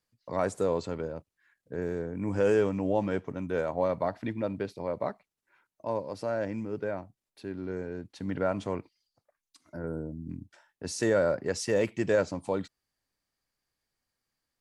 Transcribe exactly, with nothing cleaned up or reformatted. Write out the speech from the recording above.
rejse der også har været. Øh, nu havde jeg jo Nora med på den der højre bak, fordi hun er den bedste højre bak, og, og så er jeg hende med der til, øh, til mit verdenshold. Øh, jeg, ser, jeg ser ikke det der, som folk